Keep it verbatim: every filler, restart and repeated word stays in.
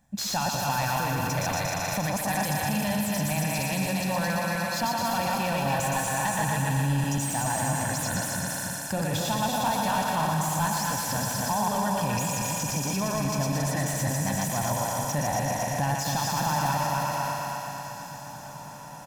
Shopify Retail. From accepting payments to managing inventory, Shopify P O S has everything you need to sell in person. Go to shopify.com slash systems, all lowercase, to take your retail business to the next level today. That's Shopify dot com.